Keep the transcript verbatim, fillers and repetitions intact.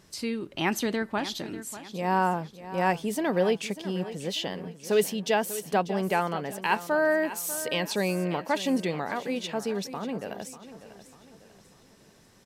to answer their questions. Yeah, yeah, he's in a really tricky position. So is he just doubling down on his efforts, answering more questions, doing more outreach? How's he responding to this?